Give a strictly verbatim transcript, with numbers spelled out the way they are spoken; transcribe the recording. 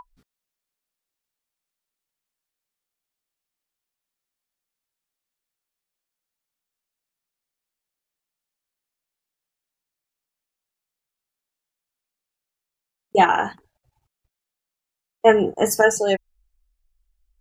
Yeah. And especially